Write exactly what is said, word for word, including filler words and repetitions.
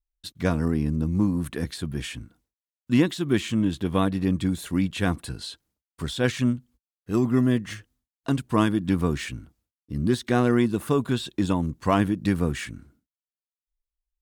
gallery in the moved exhibition. The exhibition is divided into three chapters: procession, pilgrimage, and private devotion. In this gallery, the focus is on private devotion.